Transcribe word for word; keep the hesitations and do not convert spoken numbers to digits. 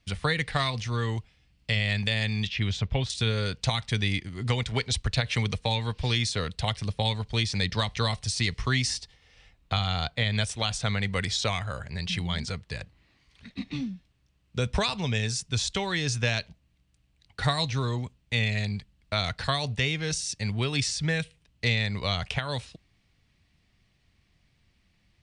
was afraid of Carl Drew, and then she was supposed to talk to the go into witness protection with the Fall River Police or talk to the Fall River Police, and they dropped her off to see a priest, uh, and that's the last time anybody saw her, and then she winds up dead. The problem is, the story is that Carl Drew and uh, Carl Davis and Willie Smith and uh, Carol